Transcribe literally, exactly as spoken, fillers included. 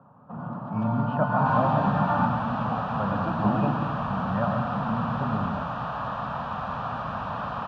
ähnliche Anordnung, weil das so mehr als die Kommune.